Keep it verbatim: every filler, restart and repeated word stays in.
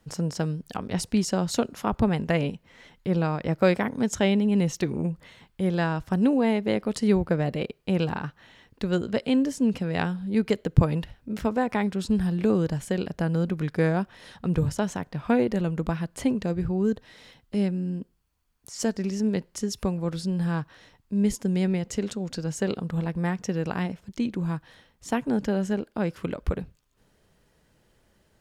Sådan som, om jeg spiser sundt fra på mandag af, eller jeg går i gang med træning i næste uge, eller fra nu af vil jeg gå til yoga hver dag, eller du ved, hvad end det sådan kan være, you get the point. For hver gang du sådan har lovet dig selv, at der er noget, du vil gøre, om du har så sagt det højt, eller om du bare har tænkt op i hovedet, øhm, så er det ligesom et tidspunkt, hvor du sådan har mistet mere og mere tiltro til dig selv, om du har lagt mærke til det eller ej, fordi du har sagt noget til dig selv, og ikke fulgt op på det.